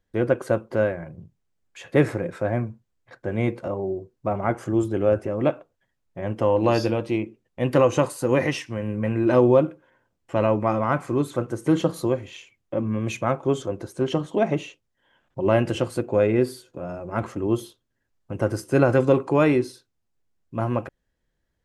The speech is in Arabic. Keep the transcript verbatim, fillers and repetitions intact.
شخصيتك ثابتة يعني، مش هتفرق، فاهم؟ اختنيت او بقى معاك فلوس دلوقتي او لا. يعني انت والله بص. دلوقتي انت لو شخص وحش من من الاول، فلو بقى معاك فلوس فانت ستيل شخص وحش، اما مش معاك فلوس فانت ستيل شخص وحش. والله انت شخص كويس فمعاك فلوس، فانت هتستيل هتفضل كويس مهما